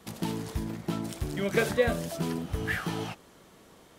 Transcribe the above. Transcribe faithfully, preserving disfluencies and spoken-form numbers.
You wanna cut it down?